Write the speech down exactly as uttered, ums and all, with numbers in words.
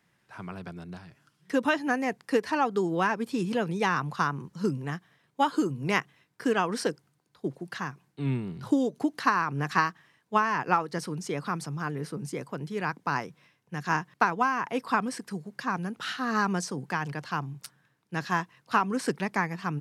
ทำอะไรแบบนั้นได้คือเพราะฉะนั้นเนี่ยคือถ้าเราดูว่าวิธีที่เรานิยามความหึงนะว่าหึงเนี่ยคือเรารู้สึกถูกคุกคามถูกคุกคามนะคะว่าเราจะสูญเสียความสัมพันธ์หรือสูญเสียคนที่รักไปนะคะแต่ว่าไอ้ความรู้สึกถูกคุกคามนั้นพามาสู่การกระทำนะคะความรู้สึกและการกระท